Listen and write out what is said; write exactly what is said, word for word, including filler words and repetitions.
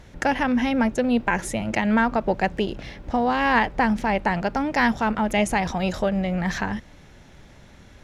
ก็ทำให้มักจะมีปากเสียงกันมากกว่าปกติเพราะว่าต่างฝ่ายต่างก็ต้องการความเอาใจใส่ของอีกคนนึงนะคะ